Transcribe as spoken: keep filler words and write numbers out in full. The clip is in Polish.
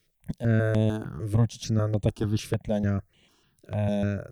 wrócić na, na takie wyświetlenia